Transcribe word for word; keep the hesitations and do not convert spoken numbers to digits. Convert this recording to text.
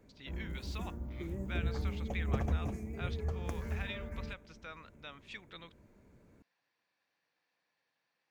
I U S A, världens största spelmarknad. Här, och här i Europa släpptes den den fjortonde oktober.